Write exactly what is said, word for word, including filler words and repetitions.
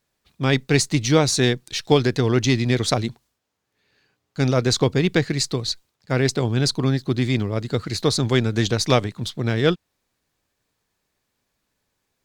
mai prestigioase școli de teologie din Ierusalim. Când l-a descoperit pe Hristos, care este omenesc unit cu divinul, adică Hristos în voi nădejdea slavei, cum spunea el,